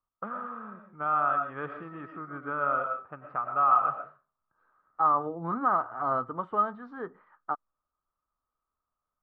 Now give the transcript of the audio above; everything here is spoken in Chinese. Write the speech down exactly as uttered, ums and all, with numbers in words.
那你的心理素质真的很强大了。啊、我我们嘛，呃，怎么说呢？就是